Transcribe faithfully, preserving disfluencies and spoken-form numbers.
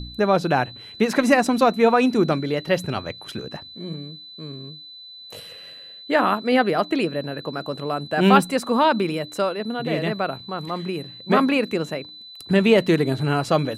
det var sådär. Ska vi säga som så att vi var inte utan biljett resten av veckoslutet? Mm, mm. Ja, men jag blir alltid livrädd när det kommer kontrollanter. Mm. Fast jag skulle ha biljett så jag menar det, det, det. det är bara, man, man, blir, men, man blir till sig. Men vi är tydligen sådana här samvets